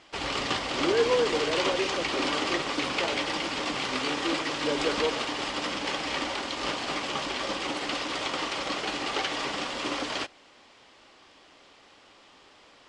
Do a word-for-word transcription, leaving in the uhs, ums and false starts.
Luego de lograr varios campeonatos fiscales, incluyendo el Mundial de Roma,